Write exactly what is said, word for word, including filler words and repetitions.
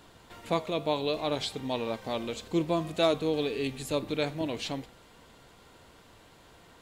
Faktla bağlı araşdırmalar aparılır. Qurban Vidadi oğlu Elgiz Abdurrahmanov Şam